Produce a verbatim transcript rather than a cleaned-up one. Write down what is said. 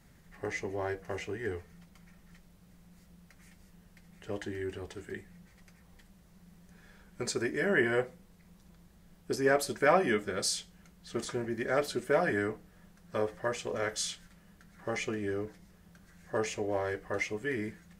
partial y, partial u, delta u, delta v. And so the area is the absolute value of this, so it's going to be the absolute value of partial x, partial u, partial y, partial v